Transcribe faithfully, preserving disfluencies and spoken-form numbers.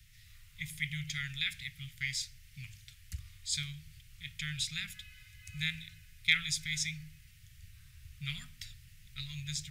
If we do turn left, it will face north. So it turns left, then Carol is facing north along this direction.